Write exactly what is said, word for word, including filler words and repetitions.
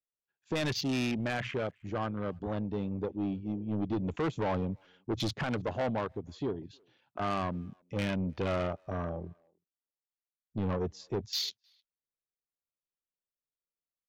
fantasy mashup genre blending that we you know, we did in the first volume, which is kind of the hallmark of the series. Um, and uh, uh, you know, it's it's